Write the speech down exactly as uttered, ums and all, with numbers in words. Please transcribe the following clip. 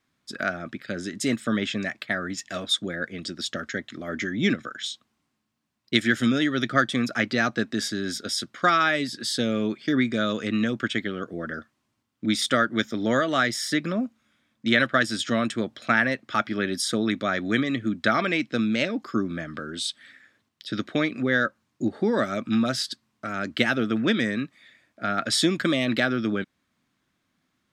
uh, because it's information that carries elsewhere into the Star Trek larger universe. If you're familiar with the cartoons, I doubt that this is a surprise, so here we go in no particular order. We start with the Lorelei signal. The Enterprise is drawn to a planet populated solely by women who dominate the male crew members to the point where Uhura must uh, gather the women, uh, assume command, gather the women.